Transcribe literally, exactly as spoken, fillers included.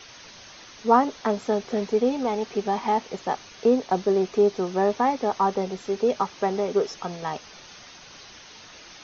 One uncertainty many people have is the inability to verify the authenticity of branded goods online.